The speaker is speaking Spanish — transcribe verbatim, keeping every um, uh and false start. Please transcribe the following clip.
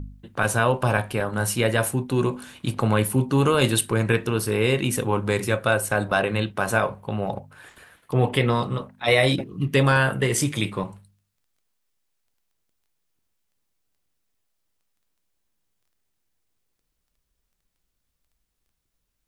pasado para que aún así haya futuro y como hay futuro ellos pueden retroceder y se- volverse a pa- salvar en el pasado, como, como que no, no, ahí hay un tema de cíclico.